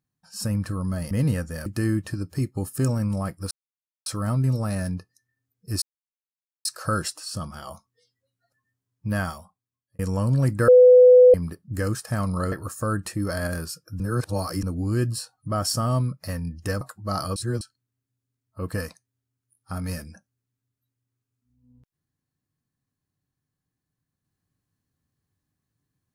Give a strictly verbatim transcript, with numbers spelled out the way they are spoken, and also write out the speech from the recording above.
seem to remain, many of them due to the people feeling like the surrounding land is cursed somehow. Now, a lonely dirt named Ghost Town Road, referred to as the in the woods by some and Devil by others. Okay, I'm in.